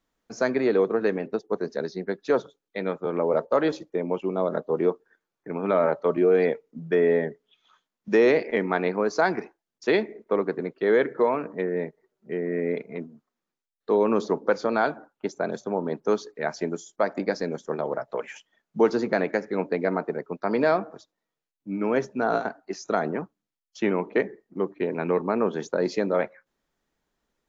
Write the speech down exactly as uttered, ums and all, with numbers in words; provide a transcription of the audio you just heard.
sangre y los otros elementos potenciales infecciosos. En nuestros laboratorios, si tenemos un laboratorio, tenemos un laboratorio de, de, de eh, manejo de sangre, ¿sí? Todo lo que tiene que ver con eh, eh, todo nuestro personal que está en estos momentos eh, haciendo sus prácticas en nuestros laboratorios. Bolsas y canecas que contengan material contaminado, pues no es nada extraño, sino que lo que la norma nos está diciendo, venga,